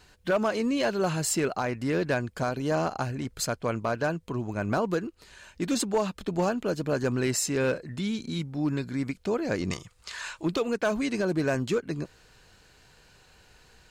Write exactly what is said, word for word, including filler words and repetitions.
Drama ini adalah hasil idea dan karya ahli Persatuan Badan Perhubungan Melbourne. Itu sebuah pertubuhan pelajar-pelajar Malaysia di Ibu Negeri Victoria ini. Untuk mengetahui dengan lebih lanjut dengan